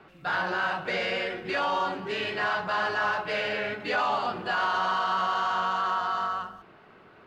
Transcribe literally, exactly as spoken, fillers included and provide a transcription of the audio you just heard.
Balla bel biondina, balla bel bionda.